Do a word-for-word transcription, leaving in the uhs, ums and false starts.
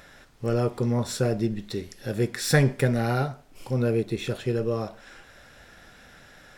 Voilà comment ça a débuté, avec cinq canards qu'on avait été chercher là-bas